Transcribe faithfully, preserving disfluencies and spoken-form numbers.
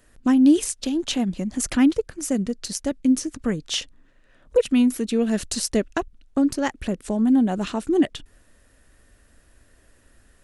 My niece, Jane Champion, has kindly consented to step into the breach, which means that you will have to step up onto that platform in another half minute.